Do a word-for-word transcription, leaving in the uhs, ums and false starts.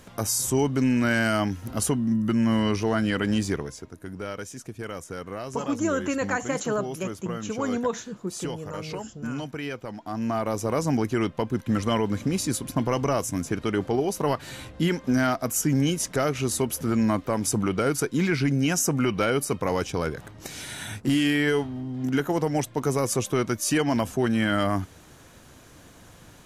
особенное, особенное желание иронизировать. Это когда Российская Федерация раз за разом говорит, ты накосячила, блядь, ты ничего не можешь. Все хорошо, но при этом она раз за разом блокирует попытки международных миссий, собственно, пробраться на территорию полуострова и э, оценить, как же, собственно, там соблюдаются или же не соблюдаются права человека. И для кого-то может показаться, что эта тема на фоне